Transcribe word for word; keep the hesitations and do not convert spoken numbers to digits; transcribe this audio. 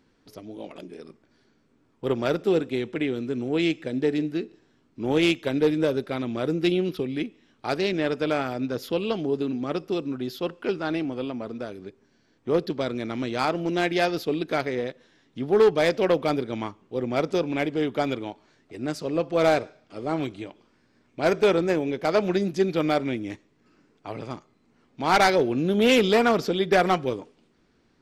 சமூகம் வழங்குகிறது. ஒரு மருத்துவருக்கு எப்படி வந்து நோயை கண்டறிந்து நோயை கண்டறிந்து அதுக்கான மருந்தையும் சொல்லி அதே நேரத்தில் அந்த சொல்லும் போது மருத்துவனுடைய சொற்கள் தானே முதல்ல மருந்தாகுது. யோசிச்சு பாருங்க, நம்ம யார் முன்னாடியாவது சொல்லுக்காக இவ்வளோ பயத்தோடு உட்காந்துருக்கோமா? ஒரு மருத்துவர் முன்னாடி போய் உட்காந்துருக்கோம், என்ன சொல்ல போறார் அதுதான் முக்கியம். மருத்துவர் வந்து உங்க கதை முடிஞ்சுன்னு சொன்னார்னு வைங்க, அவ்வளோதான். மாறாக ஒன்றுமே இல்லைன்னு அவர் சொல்லிட்டாருன்னா போதும்.